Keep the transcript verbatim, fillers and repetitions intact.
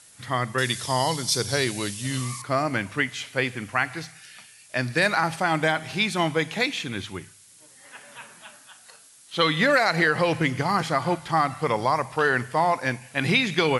Todd Brady called and said, hey, will you come and preach Faith in Practice? And then I found out he's on vacation this week. So you're out here hoping, gosh, I hope Todd put a lot of prayer and thought, and, and he's going,